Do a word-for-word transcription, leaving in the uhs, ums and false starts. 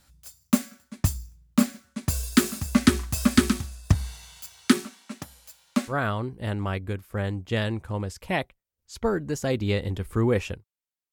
Brown and my good friend Jen Comas Keck spurred this idea into fruition.